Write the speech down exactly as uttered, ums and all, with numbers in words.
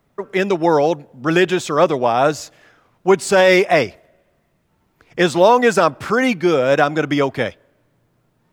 in the world, religious or otherwise, would say, hey, as long as I'm pretty good, I'm going to be okay.